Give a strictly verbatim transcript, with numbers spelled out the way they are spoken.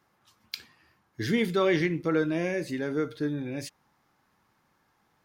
Juif d'origine polonaise, il avait obtenu la nationalité